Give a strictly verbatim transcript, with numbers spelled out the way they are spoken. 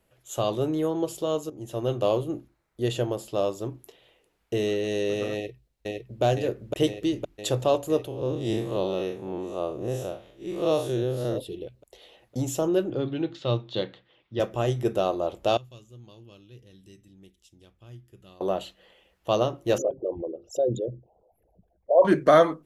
Sağlığın iyi olması lazım. İnsanların daha uzun yaşaması lazım. Hı hı. Ee, e, bence tek bir çatı altında söylüyor. İnsanların ömrünü kısaltacak yapay gıdalar, daha fazla mal varlığı elde edilmek için yapay gıdalar falan yasaklanmalı. Sence? Abi ben